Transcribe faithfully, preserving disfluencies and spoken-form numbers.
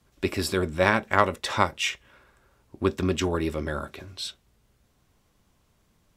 because they're that out of touch with the majority of Americans.